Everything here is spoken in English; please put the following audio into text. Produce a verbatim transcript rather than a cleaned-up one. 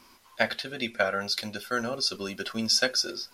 Activity patterns can differ noticeably between sexes.